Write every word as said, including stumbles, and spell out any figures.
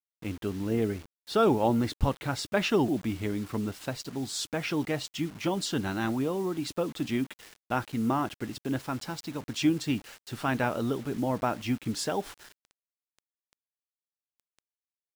in Dún Laoghaire. So, on this podcast special, we'll be hearing from the festival's special guest, Duke Johnson. And now we already spoke to Duke back in March, but it's been a fantastic opportunity to find out a little bit more about Duke himself.